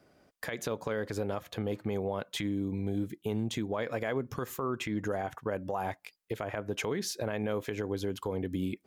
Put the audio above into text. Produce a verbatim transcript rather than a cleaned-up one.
Kitesail Cleric is enough to make me want to move into white. Like I would prefer to draft red black if I have the choice, and I know Fissure Wizard's going to be